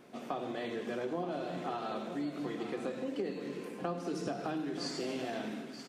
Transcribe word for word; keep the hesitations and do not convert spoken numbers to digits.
Father Mager, that I want to uh, read for you because I think it helps us to understand